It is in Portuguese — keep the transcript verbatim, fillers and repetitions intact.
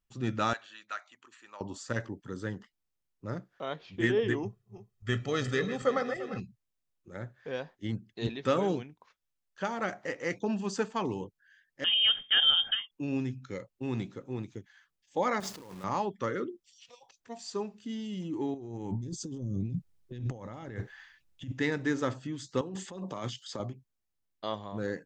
oportunidade daqui para o final do século, por exemplo, né? De- Achei de- um. Depois dele não foi mais nenhum, né? É, E- ele foi o Então, único. cara, é, é como você falou, única, única, única. Fora astronauta, eu não vejo outra profissão que, ou, mesmo seja, né, temporária, que tenha desafios tão fantásticos, sabe? Aham. Né?